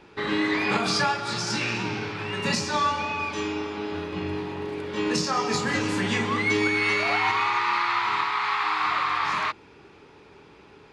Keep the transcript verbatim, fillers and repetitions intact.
I'm shocked to see that this song, this song is really for you.